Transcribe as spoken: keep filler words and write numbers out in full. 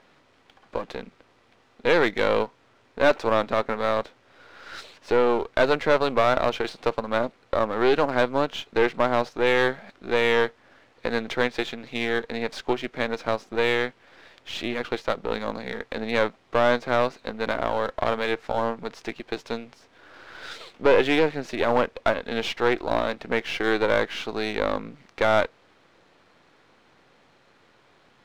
button. There we go. That's what I'm talking about. So, as I'm traveling by, I'll show you some stuff on the map. Um, I really don't have much. There's my house there, there, and then the train station here, and you have Squishy Panda's house there. She actually stopped building on here. And then you have Brian's house, and then our automated farm with sticky pistons. But as you guys can see, I went in a straight line to make sure that I actually um, got